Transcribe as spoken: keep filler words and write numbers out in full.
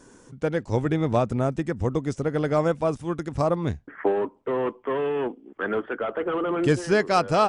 तेरे खोपड़ी में बात ना आती कि फोटो किस तरह का लगावे पासपोर्ट के फार्म में? फोटो तो मैंने उससे कहा था कैमरामैन। किससे कहा था?